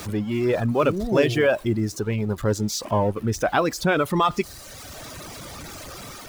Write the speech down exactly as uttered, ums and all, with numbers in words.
of the year, and what a Ooh. pleasure it is to be in the presence of Mister Alex Turner from Arctic.